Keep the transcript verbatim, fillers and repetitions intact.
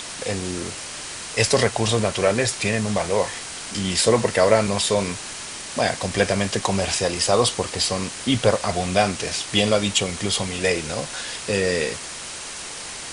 el, estos recursos naturales tienen un valor. Y solo porque ahora no son, bueno, completamente comercializados, porque son hiperabundantes. Bien lo ha dicho incluso Milei, ¿no? Eh,